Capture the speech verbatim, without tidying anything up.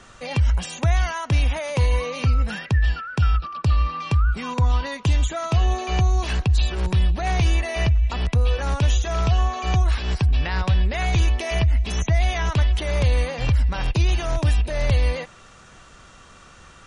I swear I'll behave. You wanted control, so we waited. I put on a show. Now I'm naked. You say I'm a kid. My ego is big.